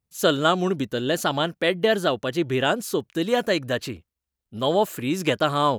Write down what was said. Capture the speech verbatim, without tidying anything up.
चल्लां म्हूण भितरलें सामान पेड्ड्यार जावपाची भिरांत सोंपतली आतां एकदांची. नवो फ्रीज घेतां हांव.